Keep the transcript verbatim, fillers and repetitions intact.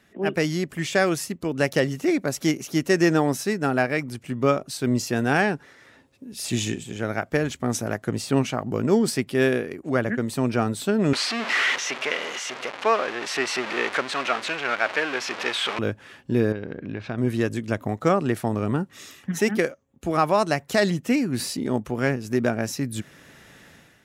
oui. à payer plus cher aussi pour de la qualité, parce que ce qui était dénoncé dans la règle du plus bas soumissionnaire, si je, je le rappelle, je pense à la commission Charbonneau, c'est que, ou à la commission Johnson aussi, c'est que c'était pas... C'est, c'est, la commission Johnson, je le rappelle, là, c'était sur le, le, le fameux viaduc de la Concorde, l'effondrement. Mm-hmm. C'est que pour avoir de la qualité aussi, on pourrait se débarrasser du...